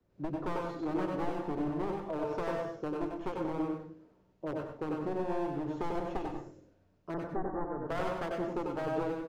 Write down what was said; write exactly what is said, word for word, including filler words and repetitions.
because we're not going to remove ourselves from the treatment of continuing resources until the bipartisan budget